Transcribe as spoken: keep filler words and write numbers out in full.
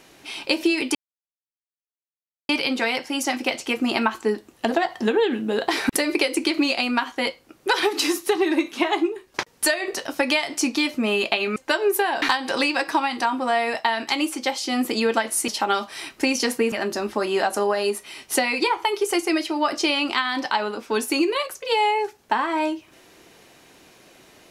If you did did enjoy it, please don't forget to give me a math- Don't forget to give me a math- I've just done it again. Don't forget to give me a thumbs up and leave a comment down below. Um, any suggestions that you would like to see on the channel, please just leave them done for you as always. So yeah, thank you so, so much for watching, and I will look forward to seeing you in the next video. Bye!